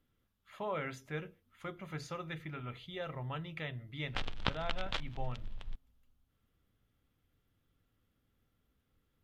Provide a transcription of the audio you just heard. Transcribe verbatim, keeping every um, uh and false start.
Foerster fue profesor de filología románica en Viena, Praga y Bonn.